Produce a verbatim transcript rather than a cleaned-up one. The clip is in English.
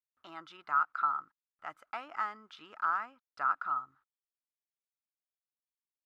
Angie dot com. That's A N G I dot com.